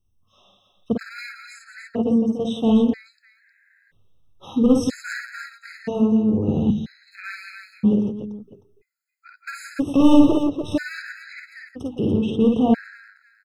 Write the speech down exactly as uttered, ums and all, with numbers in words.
في المستشفى يعني بس مشكلتها